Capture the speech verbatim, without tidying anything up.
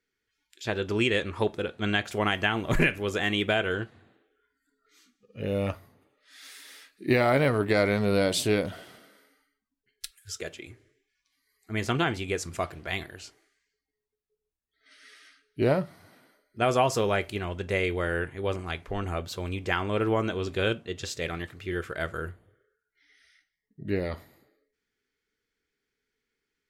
Just had to delete it and hope that the next one I downloaded was any better. Yeah. Yeah, I never got into that shit. Sketchy. I mean, sometimes you get some fucking bangers. Yeah. That was also like, you know, the day where it wasn't like Pornhub. So when you downloaded one that was good, it just stayed on your computer forever. Yeah.